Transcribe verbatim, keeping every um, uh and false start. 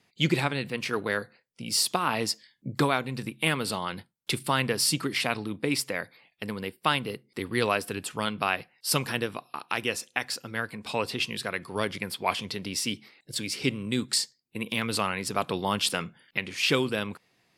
You could have an adventure where these spies go out into the Amazon to find a secret Shadaloo base there, and then when they find it, they realize that it's run by some kind of, I guess, ex-American politician who's got a grudge against Washington, D C, and so he's hidden nukes in the Amazon and he's about to launch them and to show them